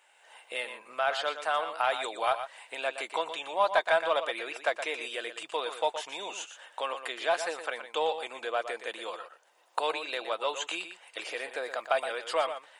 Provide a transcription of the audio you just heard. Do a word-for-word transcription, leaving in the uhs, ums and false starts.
en Marshalltown, Iowa, en la que continuó atacando a la periodista Kelly y al equipo de Fox News, con los que ya se enfrentó en un debate anterior. Corey Lewandowski, el gerente de campaña de Trump,